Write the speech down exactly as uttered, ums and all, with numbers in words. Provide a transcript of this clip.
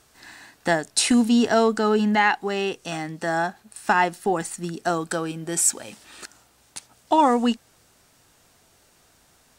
the two V O going that way and the five fourths V O going this way. Or we